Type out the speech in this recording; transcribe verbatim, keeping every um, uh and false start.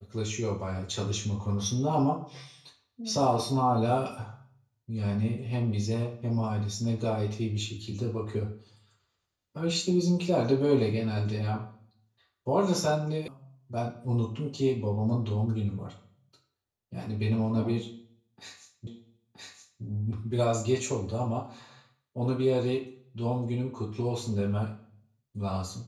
yaklaşıyor bayağı çalışma konusunda ama Hı. sağ olsun hala yani hem bize hem ailesine gayet iyi bir şekilde bakıyor. Ama işte bizimkiler de böyle genelde ya. Bu arada senle ben unuttum ki babamın doğum günü var. Yani benim ona A! bir biraz geç oldu ama onu bir arayıp doğum günün kutlu olsun demem lazım.